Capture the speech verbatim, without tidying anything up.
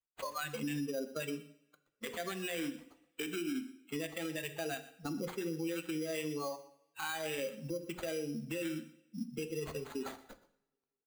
o waati nandiral pari ɓe caɓannayi e ɗiɗi sina temedere kala ngam ɓottino nguleyki yayi ngo haa e d'hôpital joyi degré celsius